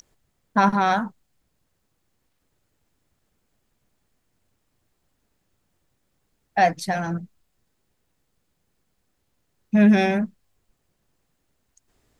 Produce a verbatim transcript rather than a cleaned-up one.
हाँ हाँ। अच्छा। हम्म हम्म।